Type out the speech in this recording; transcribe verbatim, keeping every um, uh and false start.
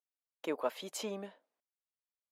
Geografitime